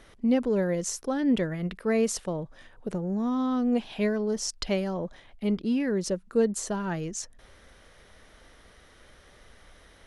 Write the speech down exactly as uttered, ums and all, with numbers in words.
Nibbler is slender and graceful, with a long, hairless tail and ears of good size.